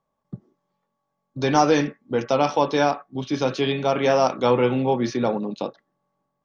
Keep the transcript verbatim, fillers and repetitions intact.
Dena den, bertara joatea guztiz atsegingarria da gaur egungo bizilagunontzat.